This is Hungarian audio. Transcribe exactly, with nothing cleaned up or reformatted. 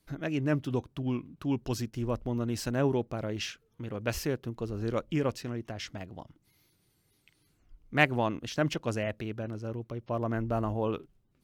megint nem tudok túl, túl pozitívat mondani, hiszen Európára is, amiről beszéltünk, az az irracionalitás megvan. Megvan, és nem csak az é pében, az Európai Parlamentben, ahol